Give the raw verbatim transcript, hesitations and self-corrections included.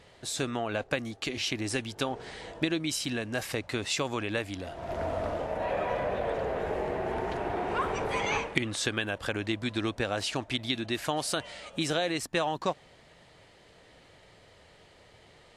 semant la panique chez les habitants. Mais le missile n'a fait que survoler la ville. Une semaine après le début de l'opération Pilier de défense, Israël espère encore